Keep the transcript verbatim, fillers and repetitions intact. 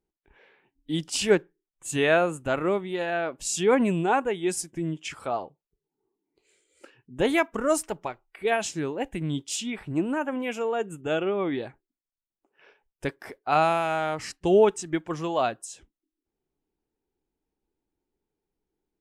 И чё, тебе здоровье все не надо, если ты не чихал? Да я просто покашлял, это не чих, не надо мне желать здоровья. Так, а что тебе пожелать?